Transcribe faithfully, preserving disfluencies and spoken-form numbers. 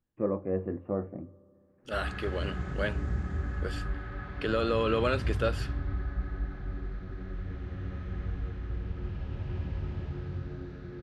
todo lo que es el surfing. Ah, qué bueno, bueno, pues que lo, lo, lo bueno es que estás.